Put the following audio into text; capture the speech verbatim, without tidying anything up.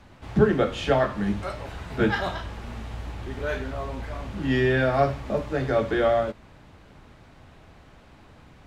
pretty much shocked me. But you're glad you're not on concrete? Yeah, I, I think I'll be all right.